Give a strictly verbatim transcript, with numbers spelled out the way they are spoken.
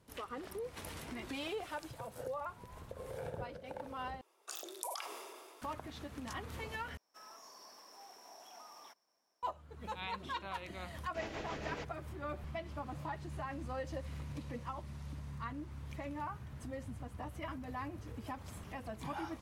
vorhanden. B habe ich auch vor, weil ich denke mal, fortgeschrittene Anfänger. Oh. Einsteiger. Aber ich bin auch dankbar für, wenn ich mal was Falsches sagen sollte, ich bin auch Anfänger, zumindest was das hier anbelangt. Ich habe es erst als Hobby betrieben.